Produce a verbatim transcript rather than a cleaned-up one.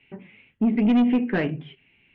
insignificante.